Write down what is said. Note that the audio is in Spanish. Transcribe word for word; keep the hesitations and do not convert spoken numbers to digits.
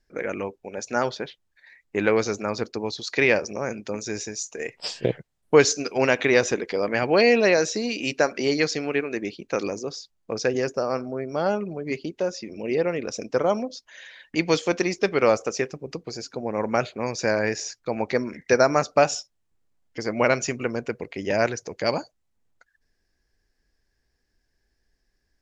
regaló una Schnauzer y luego esa Schnauzer tuvo sus crías, ¿no? Entonces, este, Sí. pues n- una cría se le quedó a mi abuela y así, y, tam- y ellos sí murieron de viejitas las dos. O sea, ya estaban muy mal, muy viejitas y murieron y las enterramos. Y pues fue triste, pero hasta cierto punto pues es como normal, ¿no? O sea, es como que m- te da más paz que se mueran simplemente porque ya les tocaba.